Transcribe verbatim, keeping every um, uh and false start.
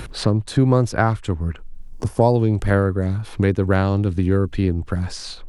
Some two months afterward, the following paragraph made the round of the European press.